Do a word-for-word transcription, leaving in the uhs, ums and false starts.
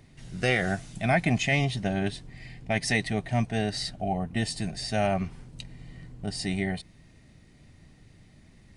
there, and I can change those, like say to a compass or distance. Um, let's see here.